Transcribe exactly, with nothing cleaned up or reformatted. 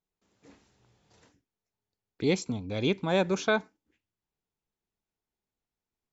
песня горит моя душа.